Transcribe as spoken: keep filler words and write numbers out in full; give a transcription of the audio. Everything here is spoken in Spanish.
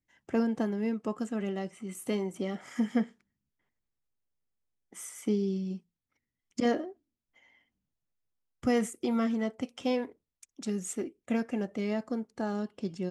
preguntándome un poco sobre la existencia. Sí, yo, pues imagínate que yo sé- creo que no te había contado que yo